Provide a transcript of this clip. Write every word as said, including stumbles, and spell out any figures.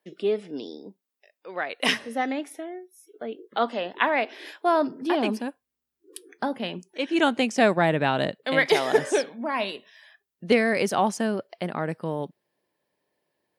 give me. Right. Does that make sense? Like, okay, all right. Well, you I know, think so. Okay. If you don't think so, write about it and right. tell us. Right. There is also an article